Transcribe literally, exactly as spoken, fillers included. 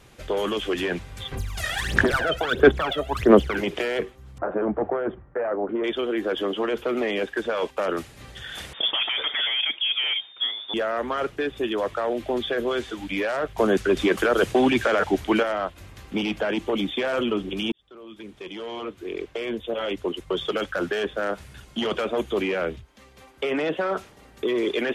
a todos los oyentes. Gracias por este espacio porque nos permite hacer un poco de pedagogía y socialización sobre estas medidas que se adoptaron. Ya martes se llevó a cabo un consejo de seguridad con el presidente de la República, la cúpula militar y policial, los ministros de Interior, de Defensa y por supuesto la alcaldesa y otras autoridades. En esa, eh, en